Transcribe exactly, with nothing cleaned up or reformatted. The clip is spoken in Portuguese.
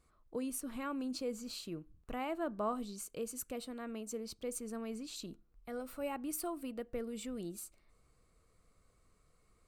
Ou isso realmente existiu? Para Eva Borges, esses questionamentos eles precisam existir. Ela foi absolvida pelo juiz